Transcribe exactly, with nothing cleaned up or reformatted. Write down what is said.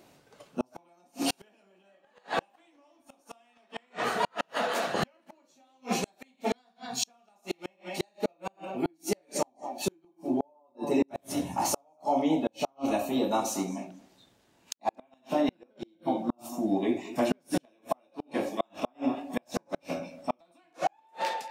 Combien de changes la fille a dans ses mains. Et après un temps, il est là, il est complètement fourré. Fait que je me suis dit, j'allais faire le tour que Franchine, version prochaine.